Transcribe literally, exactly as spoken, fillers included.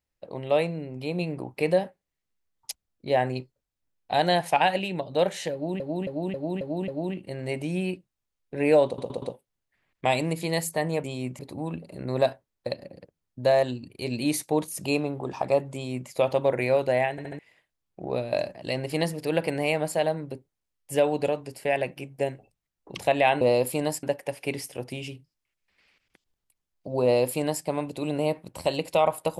اونلاين جيمنج وكده، يعني انا في عقلي ما اقدرش اقول اقول اقول اقول اقول اقول ان دي رياضه، مع ان في ناس تانية دي دي بتقول انه لا، آه، ده الاي سبورتس جيمنج والحاجات دي دي تعتبر رياضه يعني. ولان في ناس بتقولك ان هي مثلا بتزود ردة فعلك جدا، وتخلي عندك في ناس عندك تفكير استراتيجي، وفي ناس كمان بتقول ان هي بتخليك تعرف تاخد